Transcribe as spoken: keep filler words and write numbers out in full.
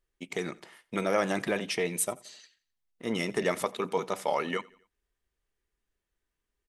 che non, non aveva neanche la licenza, e niente, gli hanno fatto il portafoglio.